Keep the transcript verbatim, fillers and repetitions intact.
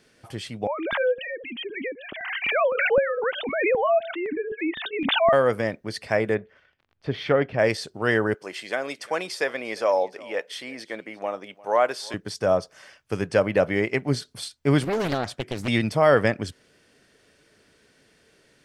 after she won her event was catered to showcase Rhea Ripley. She's only twenty-seven years old, yet she's going to be one of the brightest superstars for the W W E. It was it was really nice because the entire event was